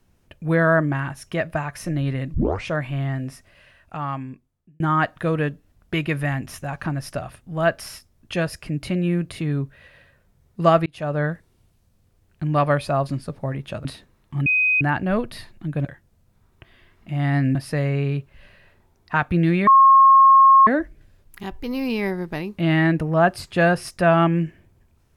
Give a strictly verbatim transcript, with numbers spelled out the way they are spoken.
wear our mask, get vaccinated, wash our hands, um, not go to big events, that kind of stuff. Let's just continue to love each other and love ourselves and support each other. On that note, I'm going to and say Happy New Year. Happy New Year, everybody. And let's just um,